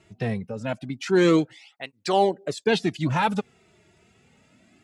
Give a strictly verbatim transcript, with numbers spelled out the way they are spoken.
thing. It doesn't have to be true. And don't, especially if you have the